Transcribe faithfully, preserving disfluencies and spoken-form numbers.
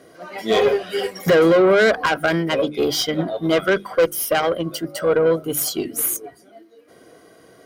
The lower Avon navigation never quite fell into total disuse.